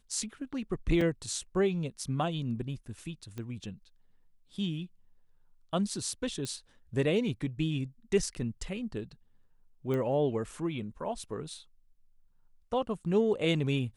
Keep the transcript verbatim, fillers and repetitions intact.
secretly prepared to spring its mine beneath the feet of the regent. He, unsuspicious that any could be discontented where all were free and prosperous, thought of no enemy